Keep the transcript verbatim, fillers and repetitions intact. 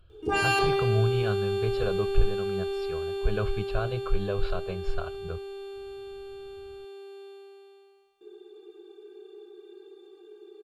Altri comuni hanno invece la doppia denominazione, quella ufficiale e quella usata in sardo.